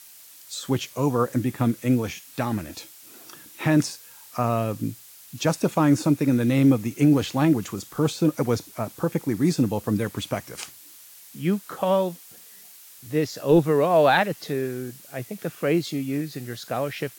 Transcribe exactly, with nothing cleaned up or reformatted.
switch over and become English dominant. Hence, um, justifying something in the name of the English language was person was uh, perfectly reasonable from their perspective. You call this overall attitude, I think the phrase you use in your scholarship